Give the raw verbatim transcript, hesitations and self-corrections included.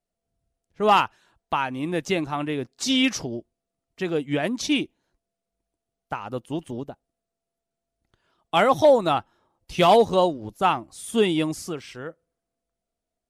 是吧？把您的健康这个基础，这个元气打得足足的。而后呢，调和五脏，顺应四时，